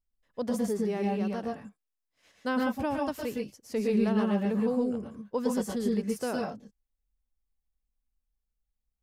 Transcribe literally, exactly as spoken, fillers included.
och dess tidigare ledare. När han får prata fritt så hyllar han revolutionen och visar tydligt stöd